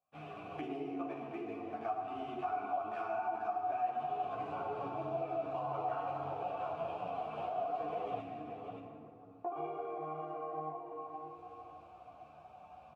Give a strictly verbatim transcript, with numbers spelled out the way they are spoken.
ปีนี้ก็เป็นปีหนึ่งนะครับที่ทางหอยานะครับได้ออกประกาศ